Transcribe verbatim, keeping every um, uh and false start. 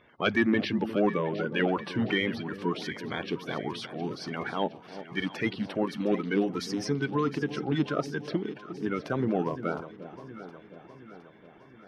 I did mention before, though, that there were two games in your first six matchups that were scoreless. You know, how did it take you towards more the middle of the season to really get readjusted to it? You know, tell me more about that.